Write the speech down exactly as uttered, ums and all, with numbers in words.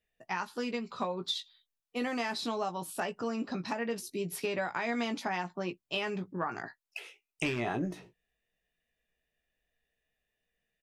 athlete and coach, international level cycling, competitive speed skater, Ironman triathlete, and runner. And